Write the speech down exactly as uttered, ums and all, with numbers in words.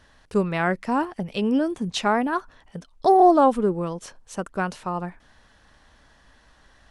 To America and England and China and all over the world, said grandfather.